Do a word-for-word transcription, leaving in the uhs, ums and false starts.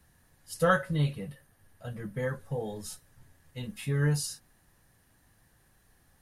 Stark naked, under bare poles, in purus